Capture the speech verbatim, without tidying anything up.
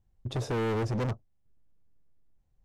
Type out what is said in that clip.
Escucha ese, ese tema.